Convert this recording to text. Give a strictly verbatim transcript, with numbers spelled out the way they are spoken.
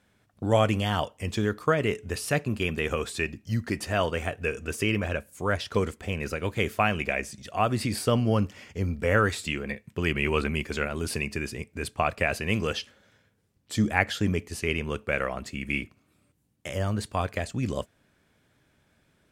rotting out. And to their credit, the second game they hosted, you could tell they had the, the stadium had a fresh coat of paint. It's like, okay, finally, guys, obviously someone embarrassed you. And it, believe me, it wasn't me because they're not listening to this, this podcast in English, to actually make the stadium look better on T V. And on this podcast, we love